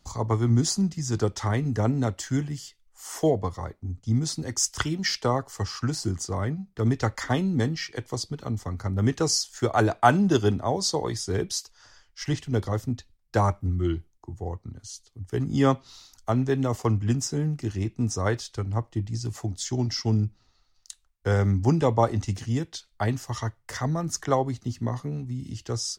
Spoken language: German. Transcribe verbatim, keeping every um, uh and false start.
Aber wir müssen diese Dateien dann natürlich vorbereiten. Die müssen extrem stark verschlüsselt sein, damit da kein Mensch etwas mit anfangen kann. Damit das für alle anderen außer euch selbst schlicht und ergreifend Datenmüll geworden ist. Und wenn ihr Anwender von Blinzeln-Geräten seid, dann habt ihr diese Funktion schon ähm, wunderbar integriert. Einfacher kann man es, glaube ich, nicht machen, wie ich das